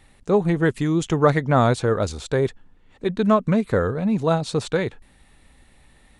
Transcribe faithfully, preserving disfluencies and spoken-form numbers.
Though he refused to recognize her as a state, it did not make her any less a state.